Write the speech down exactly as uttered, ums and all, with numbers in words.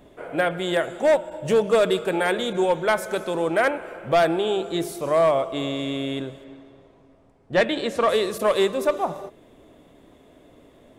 Nabi Yakub juga dikenali dua belas keturunan Bani Israel. Jadi Israel Israel itu siapa?